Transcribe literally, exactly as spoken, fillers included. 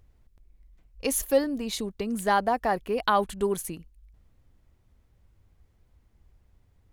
ਇਸ ਫ਼ਿਲਮ ਦੀ ਸ਼ੂਟਿੰਗ ਜ਼ਿਆਦਾ ਕਰਕੇ ਆਊਟਡੋਰ ਸੀ.